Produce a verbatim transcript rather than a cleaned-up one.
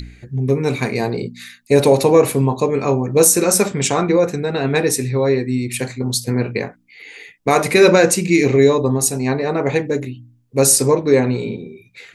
من ضمن الح... يعني هي تعتبر في المقام الأول، بس للأسف مش عندي وقت إن أنا أمارس الهواية دي بشكل مستمر يعني. بعد كده بقى تيجي الرياضة مثلا، يعني أنا بحب أجري، بس برضو يعني